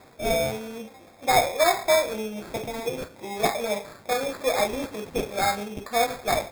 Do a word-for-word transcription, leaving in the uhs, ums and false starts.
And like last time in secondary school, like in primary school, I used to hate running because like